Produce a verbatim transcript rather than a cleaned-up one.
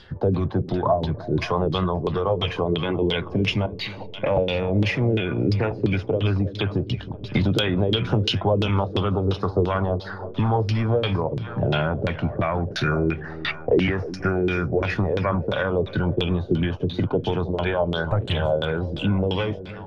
tego typu aut, czy one będą wodorowe, czy one będą elektryczne, e, musimy zdać sobie sprawę z ich specyfiką. I tutaj najlepszym przykładem masowego zastosowania możliwego e, takich aut e, jest e, właśnie Evan kropka p l, o którym pewnie sobie jeszcze chwilkę porozmawiamy, tak jest. E, z Innovate.